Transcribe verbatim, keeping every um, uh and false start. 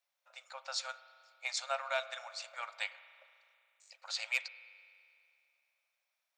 de incautación en zona rural del municipio de Ortega. El procedimiento